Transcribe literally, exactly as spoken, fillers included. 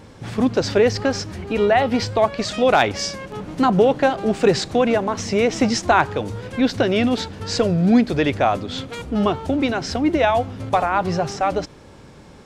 frutas frescas e leves toques florais. Na boca, o frescor e a maciez se destacam e os taninos são muito delicados. Uma combinação ideal para aves assadas.